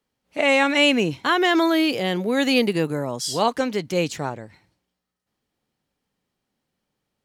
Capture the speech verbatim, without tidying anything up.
Hey, I'm Amy. I'm Emily, and we're the Indigo Girls. Welcome to Day Trotter.